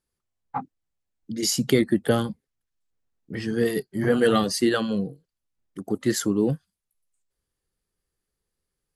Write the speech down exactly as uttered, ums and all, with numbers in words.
D'ici quelques temps, je vais, je vais me lancer dans mon le côté solo.